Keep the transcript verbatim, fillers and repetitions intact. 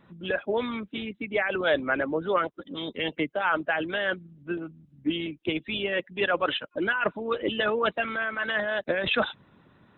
بلحوم في سيدي علوان، معنا موضوع انقطاع نتاع الماء بكيفيه كبيره برشا، نعرفوا الا هو ثم معناها شح